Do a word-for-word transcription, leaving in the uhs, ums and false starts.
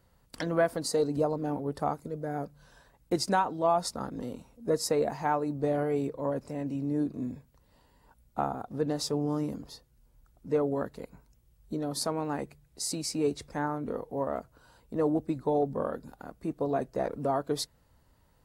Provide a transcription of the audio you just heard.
in reference, say, the Yellow Man, what we're talking about, it's not lost on me that, say, a Halle Berry or a Thandie Newton, uh, Vanessa Williams, they're working. You know, someone like C C H Pounder or, a, you know, Whoopi Goldberg, uh, people like that, darker.